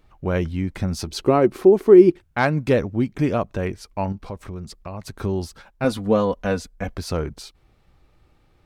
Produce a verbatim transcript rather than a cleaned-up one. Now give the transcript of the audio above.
where you can subscribe for free and get weekly updates on Podfluence articles as well as episodes.